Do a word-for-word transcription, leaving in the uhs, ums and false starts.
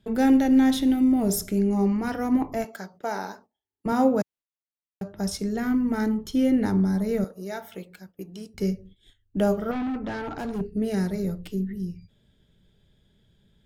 Uganda National Mosque ing'om maromo eka apar ma owero pach lam mantie namba ariyo i Afrika pidite dok romo dano aluf mia ariyo kiwiye.